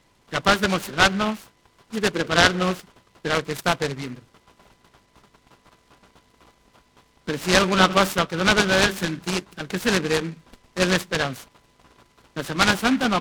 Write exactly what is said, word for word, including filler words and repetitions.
capaz de emocionarnos y de prepararnos para el que está perdiendo. Però si hi ha alguna cosa que dona verdader sentit al que celebrem és l'esperança. La Setmana Santa no